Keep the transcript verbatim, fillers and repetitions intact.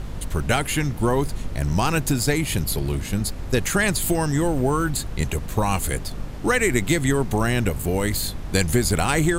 production, growth, and monetization solutions that transform your words into profit. Ready to give your brand a voice? Then visit i hear